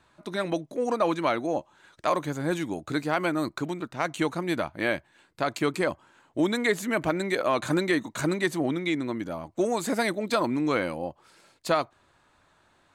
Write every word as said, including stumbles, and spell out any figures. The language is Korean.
또 그냥 뭐 꽁으로 나오지 말고 따로 계산해주고 그렇게 하면은 그분들 다 기억합니다. 예, 다 기억해요. 오는 게 있으면 받는 게, 어, 가는 게 있고 가는 게 있으면 오는 게 있는 겁니다. 꽁은 세상에 공짜는 없는 거예요. 자,